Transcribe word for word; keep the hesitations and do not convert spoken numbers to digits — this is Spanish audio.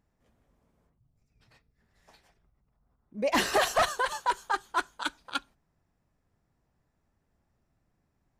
Ve